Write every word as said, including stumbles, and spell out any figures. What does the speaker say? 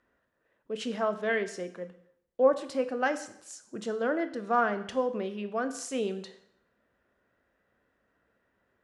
which he held very sacred, or to take a license, which a learned divine told me he once seemed